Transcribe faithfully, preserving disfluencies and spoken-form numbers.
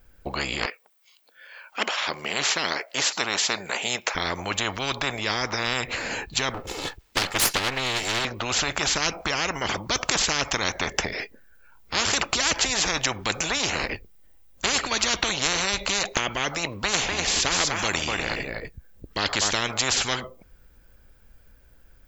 ہو گئی ہے۔ اب ہمیشہ اس طرح سے نہیں تھا۔ مجھے وہ دن یاد ہے جب پاکستانی ایک دوسرے کے ساتھ پیار محبت کے ساتھ رہتے تھے۔ آخر کیا چیز ہے جو بدلی ہے؟ ایک وجہ تو یہ ہے کہ آبادی بے حساب بڑھی ہے۔ پاکستان جس وقت